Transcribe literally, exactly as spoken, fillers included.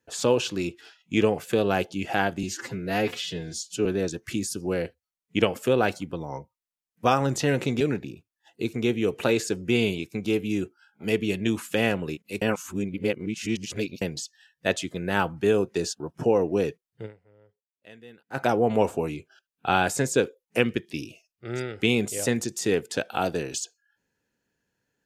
socially, you don't feel like you have these connections to where there's a piece of where you don't feel like you belong. Volunteering can give unity. It can give you a place of being. It can give you maybe a new family. It can make friends that you can now build this rapport with. Mm-hmm. And then I got one more for you. Uh, sense of empathy, mm, being yeah. sensitive to others.